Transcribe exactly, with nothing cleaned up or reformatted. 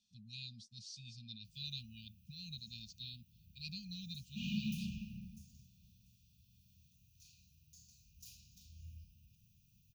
the Rams this season than I thought I would prior to today's game, and I don't know that if you